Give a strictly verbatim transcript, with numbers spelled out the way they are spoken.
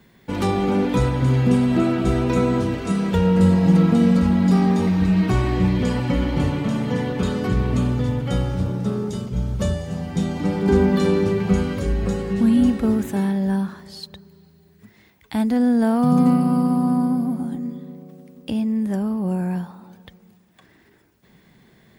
We both are lost and alone in the world.